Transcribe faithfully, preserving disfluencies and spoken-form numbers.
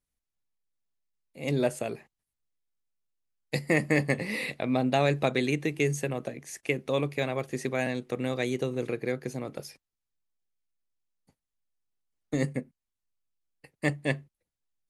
en la sala. Mandaba el papelito y quién se nota. Es que todos los que van a participar en el torneo Gallitos del Recreo que se notase.